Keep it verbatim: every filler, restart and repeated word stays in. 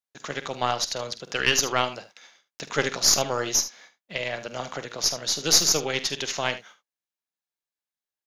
the critical milestones, but there is around the, the critical summaries and the non-critical summaries. So this is a way to define